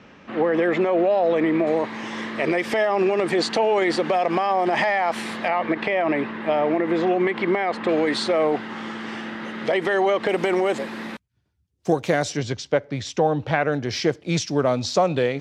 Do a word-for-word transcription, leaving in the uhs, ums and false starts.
where there's no wall anymore. And they found one of his toys about a mile and a half out in the county, uh, one of his little Mickey Mouse toys. So they very well could have been with it. Forecasters expect the storm pattern to shift eastward on Sunday.